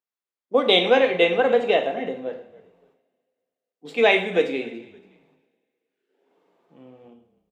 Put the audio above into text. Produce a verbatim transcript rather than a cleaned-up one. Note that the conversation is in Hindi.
वो डेनवर डेनवर बच गया था ना, डेनवर, उसकी वाइफ भी बच गई थी।